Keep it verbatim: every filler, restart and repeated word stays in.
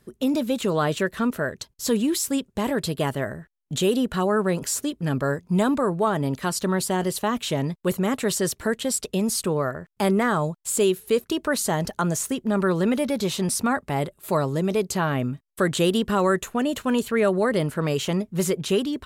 Individualize your comfort so you sleep better together. J D Power ranks Sleep Number number one in customer satisfaction with mattresses purchased in-store. And now, save fifty percent on the Sleep Number Limited Edition Smart Bed for a limited time. For J D Power twenty twenty-three award information, visit j d